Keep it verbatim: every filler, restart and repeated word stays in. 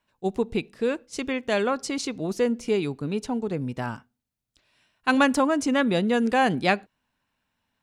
오프피크 십일 달러 칠십오 센트의 요금이 청구됩니다. 항만청은 지난 몇 년간 약